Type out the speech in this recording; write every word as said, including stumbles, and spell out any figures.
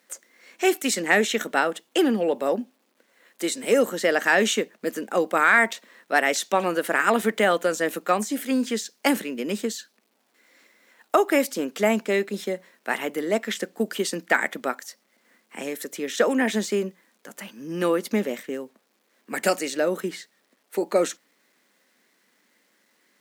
heeft hij zijn huisje gebouwd in een holle boom. Het is een heel gezellig huisje met een open haard, waar hij spannende verhalen vertelt aan zijn vakantievriendjes en vriendinnetjes. Ook heeft hij een klein keukentje waar hij de lekkerste koekjes en taarten bakt. Hij heeft het hier zo naar zijn zin dat hij nooit meer weg wil. Maar dat is logisch. Voor Koos